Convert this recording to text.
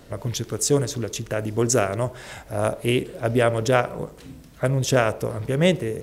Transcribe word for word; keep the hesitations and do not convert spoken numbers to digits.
una concentrazione sulla città di Bolzano eh, e abbiamo già annunciato ampiamente